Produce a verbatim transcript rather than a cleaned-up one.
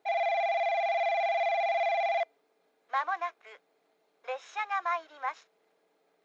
まもなく列車が参ります。